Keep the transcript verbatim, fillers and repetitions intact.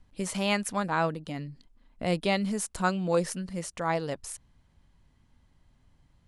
His hands went out again. Again his tongue moistened his dry lips.